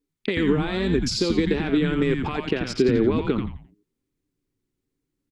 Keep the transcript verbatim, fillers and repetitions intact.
Hey, Ryan, it's so good to have you on the podcast today. Welcome.